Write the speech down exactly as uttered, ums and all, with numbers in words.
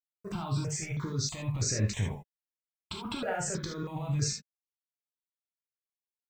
thousand equals ten percent to total asset turnover. This